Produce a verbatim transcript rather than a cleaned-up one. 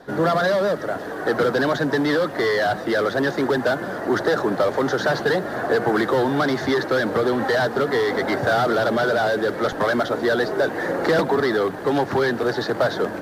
De una manera o de otra. Eh, pero tenemos entendido que hacia los años cincuenta usted junto a Alfonso Sastre eh, publicó un manifiesto en pro de un teatro que, que quizá hablara más de, la, de los problemas sociales y tal. ¿Qué ha ocurrido? ¿Cómo fue entonces ese paso?